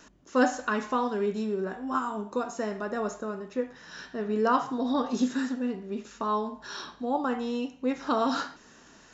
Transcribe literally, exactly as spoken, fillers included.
first I found already we were like !wow! godsend, but that was still on the trip, and we laughed more even when we found more money with her